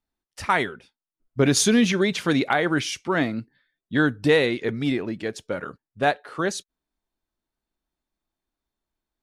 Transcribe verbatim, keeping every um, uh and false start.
tired. But as soon as you reach for the Irish Spring, your day immediately gets better. That crisp